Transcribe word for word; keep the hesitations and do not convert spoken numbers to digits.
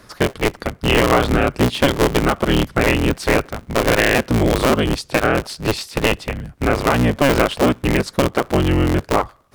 плитка. Ее важное отличие – глубина проникновения цвета. Благодаря этому узоры не стираются десятилетиями. Название произошло от немецкого топонима метлах.